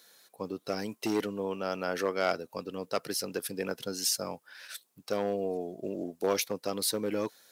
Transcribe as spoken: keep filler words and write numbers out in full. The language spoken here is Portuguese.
quando está inteiro no, na, na jogada, quando não está precisando defender na transição. Então o, o Boston está no seu melhor